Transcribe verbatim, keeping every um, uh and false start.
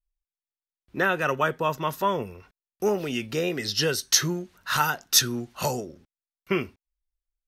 Now I gotta wipe off my phone. Or when your game is just too hot to hold. Hmm.